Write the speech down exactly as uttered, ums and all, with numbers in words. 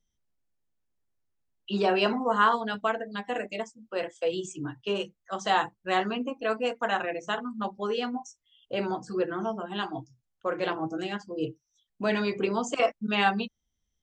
Y ya habíamos bajado una parte de una carretera súper feísima, que, o sea, realmente creo que para regresarnos no podíamos eh, mo- subirnos los dos en la moto, porque la moto no iba a subir. Bueno, mi primo se, me da